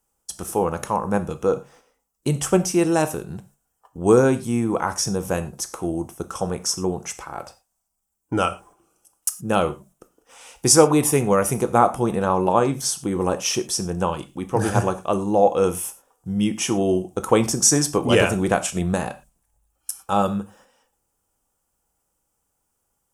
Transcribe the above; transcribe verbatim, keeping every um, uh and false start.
before and I can't remember, but in twenty eleven, were you at an event called the Comics Launchpad? No. No. This is a weird thing where I think at that point in our lives, we were like ships in the night. We probably had like a lot of mutual acquaintances, but I yeah. don't think we'd actually met. Um,